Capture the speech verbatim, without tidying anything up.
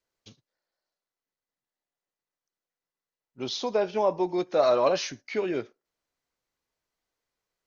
Le saut d'avion à Bogota. Alors là, je suis curieux.